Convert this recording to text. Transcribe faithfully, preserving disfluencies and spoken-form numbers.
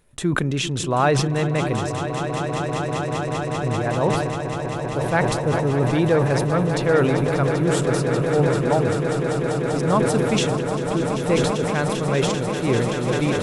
Two conditions lies in their mechanism. In the adult, the fact that the libido has momentarily become useless in the form of longing is not sufficient to effect the transformation of fear into libido.